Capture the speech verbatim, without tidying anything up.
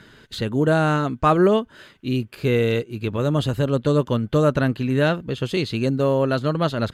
segura, Pablo, y que, y que podemos hacerlo todo con toda tranquilidad, eso sí, siguiendo las normas a las